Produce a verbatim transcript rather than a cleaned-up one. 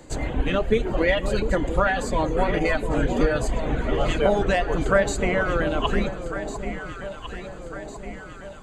You know, Pete, we actually compress on one half of the disc and hold that compressed air in a pre-compressed air.